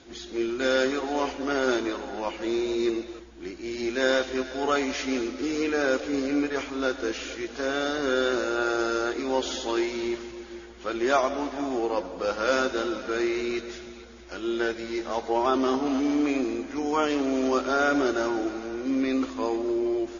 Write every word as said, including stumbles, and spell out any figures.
بسم الله الرحمن الرحيم لإيلاف قريش إيلافهم رحلة الشتاء والصيف فليعبدوا رب هذا البيت الذي أطعمهم من جوع وآمنهم من خوف